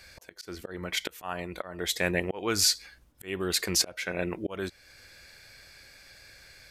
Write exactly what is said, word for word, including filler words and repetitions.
politics has very much defined our understanding. What was Weber's conception, and what is